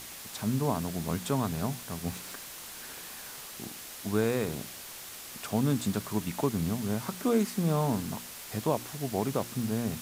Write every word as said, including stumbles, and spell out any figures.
잠도 안 오고 멀쩡하네요 라고. 왜 저는 진짜 그거 믿거든요. 왜 학교에 있으면 막 배도 아프고 머리도 아픈데